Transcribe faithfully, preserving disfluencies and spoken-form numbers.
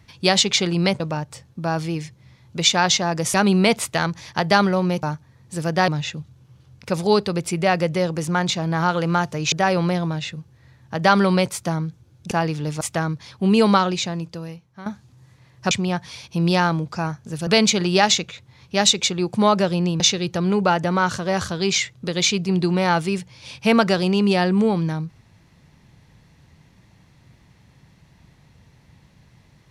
ישק שלי מת בבת, באביב, בשעה שעה גסה. גם אם מת סתם, אדם לא מת בה, זה ודאי משהו. קברו אותו בצידי הגדר בזמן שהנהר למטה, איש די אומר משהו. אדם לא מת סתם, צליב לבד סתם, ומי אומר לי שאני טועה, אה? השמיעה המיה עמוקה, זה בן שלי ישק, ישק שלי הוא כמו הגרעינים, אשר התאמנו באדמה אחרי החריש בראשית דמדומי האביב, הם הגרעינים ייעלמו אמנם.